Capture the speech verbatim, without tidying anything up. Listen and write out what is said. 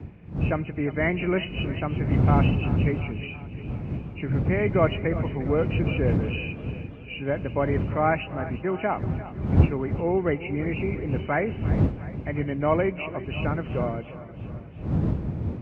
some to be evangelists, and some to be pastors and teachers, to prepare God's people for works of service, so that the body of Christ may be built up until we all reach unity in the faith and in the knowledge of the Son of God,